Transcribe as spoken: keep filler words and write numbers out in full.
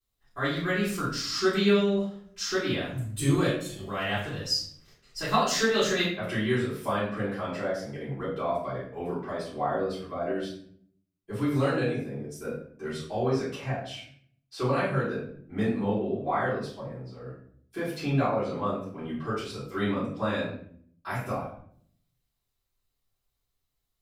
Are you ready for trivial trivia? Do it. Right after this. So I call it trivial trivia. After years of fine print contracts and getting ripped off by overpriced wireless providers, if we've learned anything, it's that there's always a catch. So when I heard that Mint Mobile wireless plans are fifteen dollars a month when you purchase a three-month plan, I thought,